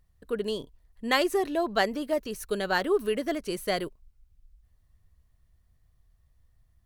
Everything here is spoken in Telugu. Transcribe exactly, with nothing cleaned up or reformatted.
కుడిని నైజర్లో బందీగా తీసుకున్నవారు విడుదల చేశారు.